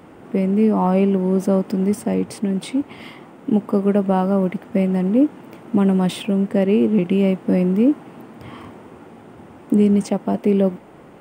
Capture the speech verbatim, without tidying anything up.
పోయింది, oil use అవుతుంది sides నుంచి, ముక్క కూడా బాగా ఉడికిపోయిందండి. మన మష్రూమ్ కర్రీ రెడీ అయిపోయింది. దీన్ని చపాతీలో